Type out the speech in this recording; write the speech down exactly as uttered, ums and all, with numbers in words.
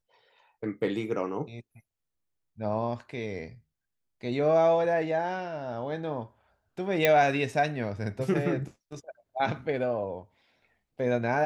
en peligro, ¿no? Sí, sí. No, es que, que yo ahora ya, bueno, tú me llevas diez años, entonces tú sabes, pero, pero nada.